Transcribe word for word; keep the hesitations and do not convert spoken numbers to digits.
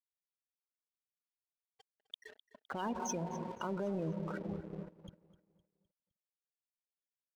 Катя огонек.